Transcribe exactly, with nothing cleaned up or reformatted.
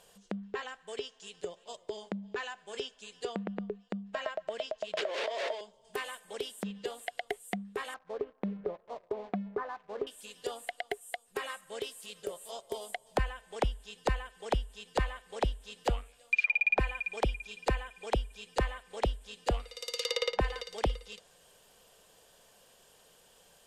Bala borikido, oh oh. Bala borikido. Bala borikido, oh oh. Bala borikido. Bala borikido, oh oh. Bala borikido. Bala borikido, oh oh. Bala borikido, bala borikido, bala borikido. Bala borikido, bala borikido, bala borikido. Bala borikido.